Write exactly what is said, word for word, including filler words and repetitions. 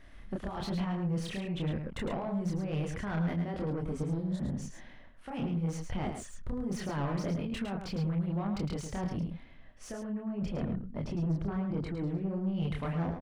The thought of having the stranger to all his ways come and meddle with his illusions, frighten his pets, pull his flowers, and interrupt him when he wanted to study, so annoyed him that he was blinded to his real need for help.